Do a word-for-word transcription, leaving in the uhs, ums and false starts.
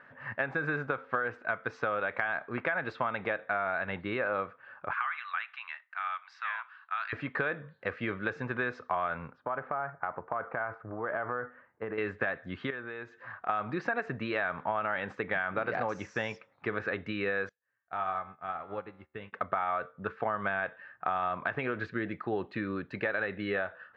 And since this is the first episode, I kind we kind of just want to get uh, an idea of, of how are you liking it. Um, so uh, if you could, if you've listened to this on Spotify, Apple Podcasts, wherever it is that you hear this, um, do send us a D M on our Instagram. Let yes. us know what you think. Give us ideas. Um, uh, what did you think about the format? Um, I think it'll just be really cool to to get an idea